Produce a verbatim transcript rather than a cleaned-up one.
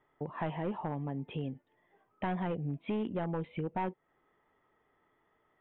係喺何文田，但係唔知有冇小巴。